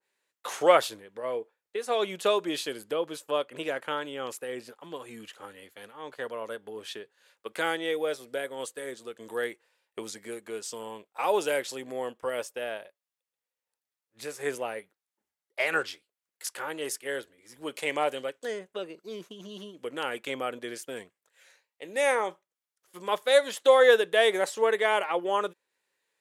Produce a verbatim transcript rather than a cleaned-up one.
crushing it, bro. This whole Utopia shit is dope as fuck, and he got Kanye on stage. I'm a huge Kanye fan. I don't care about all that bullshit. But Kanye West was back on stage looking great. It was a good, good song. I was actually more impressed at just his, like, energy. Because Kanye scares me. He would have came out there and like, eh, fuck it. But nah, he came out and did his thing. And now, for my favorite story of the day, because I swear to God, I wanted...